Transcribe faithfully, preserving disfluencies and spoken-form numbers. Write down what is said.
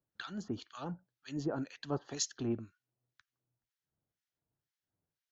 Dann sichtbar, wenn sie an etwas festkleben.